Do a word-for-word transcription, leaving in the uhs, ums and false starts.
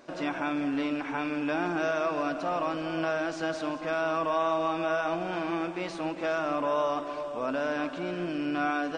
حمل حملها وترى الناس سكارى وما هم بسكارى ولكن عذاب